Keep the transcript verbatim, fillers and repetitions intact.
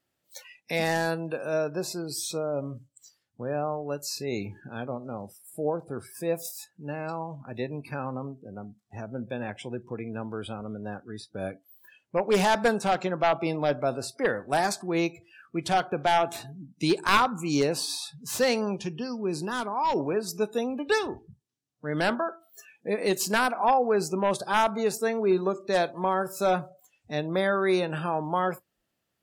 And uh, this is, um, well, let's see, I don't know, fourth or fifth now. I didn't count them, and I haven't been actually putting numbers on them in that respect. But we have been talking about being led by the Spirit. Last week, we talked about the obvious thing to do is not always the thing to do. Remember? It's not always the most obvious thing. We looked at Martha and Mary and how Martha